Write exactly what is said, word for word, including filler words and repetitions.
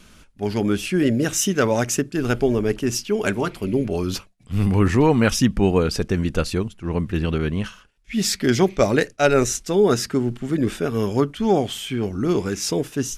Bonjour monsieur et merci d'avoir accepté de répondre à ma question. Elles vont être nombreuses. Bonjour, merci pour cette invitation. C'est toujours un plaisir de venir. Puisque j'en parlais à l'instant, est-ce que vous pouvez nous faire un retour sur le récent festival ?